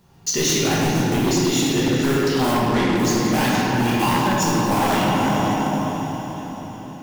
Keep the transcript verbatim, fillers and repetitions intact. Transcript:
Stacey Atkins the biggest issue that occurred with Tom Brady was the fact that the offensive line